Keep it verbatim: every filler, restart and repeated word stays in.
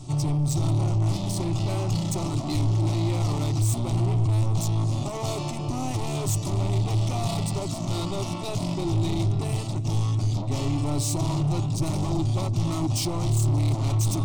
Victims of an accident on a nuclear experiment. Our occupiers played the gods that none of them believed in. Gave us all the devil, but no choice, we had to